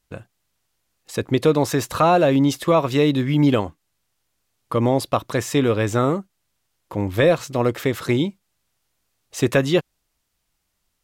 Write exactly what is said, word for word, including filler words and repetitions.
Cette méthode ancestrale a une histoire vieille de huit mille ans. Commence par presser le raisin, qu'on verse dans le kfefri, c'est-à-dire